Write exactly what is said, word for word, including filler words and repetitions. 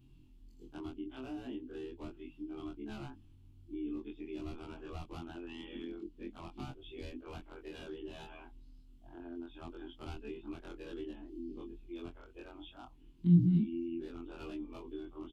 esta matinada, entre cuatro y cinco de la matinada, i el que seria la zona de la plana de, de Calafat, o sigui, entre la carretera vella eh, nacional tres cents quaranta, que és la carretera vella, i el que seria la carretera nacional. Uh-huh. I bé, doncs ara l'última informació